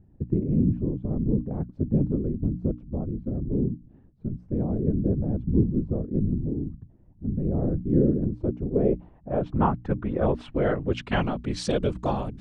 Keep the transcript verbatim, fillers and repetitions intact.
that the angels are moved accidentally when such bodies are moved, since they are in them as movers are in the moved, and they are here in such a way as not to be elsewhere, which cannot be said of God.